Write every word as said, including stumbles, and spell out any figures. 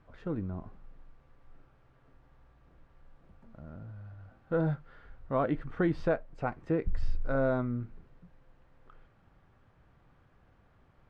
Oh, surely not. Uh, uh, right, you can preset tactics. Um,